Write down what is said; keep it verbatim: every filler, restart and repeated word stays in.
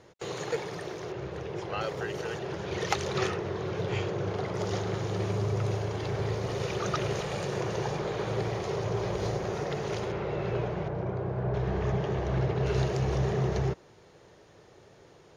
Smile pretty quick.